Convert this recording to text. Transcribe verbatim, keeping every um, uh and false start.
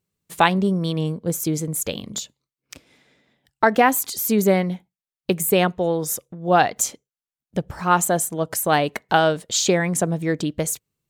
Finding Meaning with Susan Stange. Our guest, Susan, examples what the process looks like of sharing some of your deepest